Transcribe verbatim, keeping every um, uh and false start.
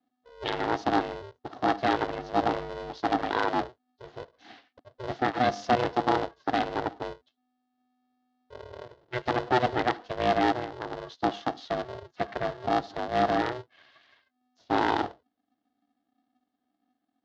يعني مثلا إخواتي أنا بالنسبة لهم وصلوا بالأعلى، وفي الناس صار طبعا فريق أنا كنت بالنسبة لي نجاح كبير يعني على المستوى الشخصي والفكرة والناس وغيره يعني.